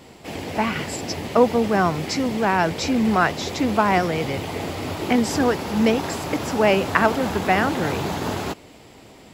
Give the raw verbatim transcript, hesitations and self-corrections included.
fast, overwhelmed, too loud, too much, too violated. And so it makes its way out of the boundary